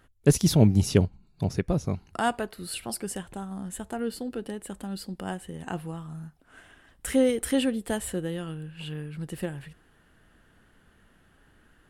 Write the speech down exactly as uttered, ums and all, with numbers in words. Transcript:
Est-ce qu'ils sont omniscients ? On ne sait pas ça. Ah, pas tous. Je pense que certains, certains le sont peut-être, certains ne le sont pas. C'est à voir. Très, très jolie tasse d'ailleurs. Je, je m'étais fait la réflexion.